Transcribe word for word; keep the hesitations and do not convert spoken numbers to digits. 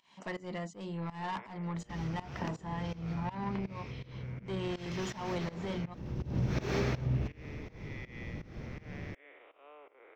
Al parecer se iba a almorzar en la casa del novio, de los abuelos del novio.